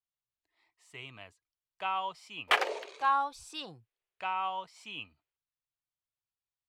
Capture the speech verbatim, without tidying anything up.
Same as 高兴高兴高兴